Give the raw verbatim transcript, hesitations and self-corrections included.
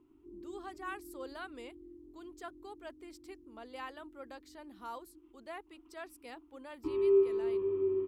दू हजार सोलह मे कुंचक्को प्रतिष्ठित मलयालम प्रोडक्शन हाउस उदय पिक्चर्सकेँ पुनर्जीवित कयलनि।